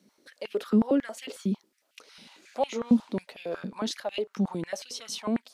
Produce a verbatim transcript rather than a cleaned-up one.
et votre rôle dans celle-ci. Bonjour, donc euh, moi je travaille pour une association